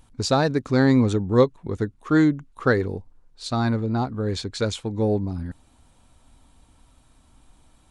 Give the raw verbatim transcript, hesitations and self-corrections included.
Beside the clearing was a brook with a crude cradle, sign of a not very successful gold miner.